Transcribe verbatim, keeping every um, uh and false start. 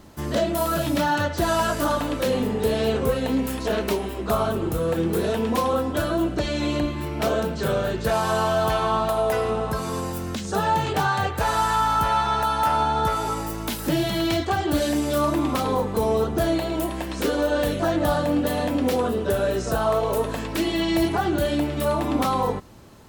Để ngôi nhà cha thăm tình để huynh sẽ cùng con người nguyện môn đứng tin ơn trời trao. Xây đài cao khi thánh linh nhuốm màu cổ tinh dưới thánh ân đến muôn đời sau. Khi thánh linh nhuốm màu